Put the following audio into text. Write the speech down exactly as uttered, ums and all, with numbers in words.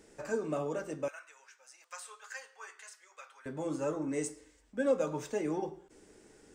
که مهارت بلند آشپزی و سابقه با کسب او به طالبان ضرور نیست. بنا به گفته او